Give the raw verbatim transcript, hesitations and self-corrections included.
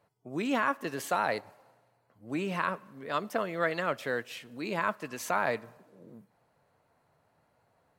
we have to decide. We have, I'm telling you right now, church, we have to decide